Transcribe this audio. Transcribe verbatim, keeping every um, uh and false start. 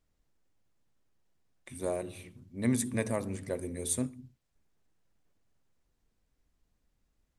Güzel. Ne müzik, ne tarz müzikler dinliyorsun?